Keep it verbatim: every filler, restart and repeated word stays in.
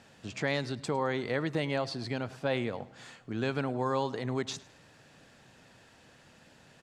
It's transitory. Everything else is going to fail. We live in a world in which